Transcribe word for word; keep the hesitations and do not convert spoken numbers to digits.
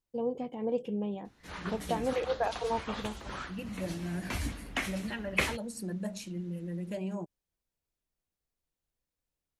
لو انت هتعملي كمية، جدا. فبتعملي ايه بقى في الموقف ده؟ جدا. احنا بنعمل الحله، بص ما تباتش لل- لتاني يوم.